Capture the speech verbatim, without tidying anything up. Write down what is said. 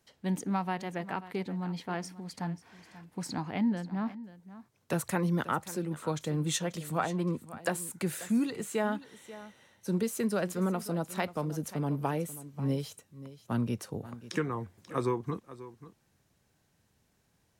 wenn es immer weiter bergab geht und man nicht weiß, wo es dann, wo es dann auch endet. Ne? Das kann ich mir absolut vorstellen. Wie schrecklich. Vor allen Dingen, das Gefühl ist ja so ein bisschen so, als wenn man auf so einer Zeitbombe sitzt, wenn man weiß nicht, wann geht's hoch. Genau. Also, ne?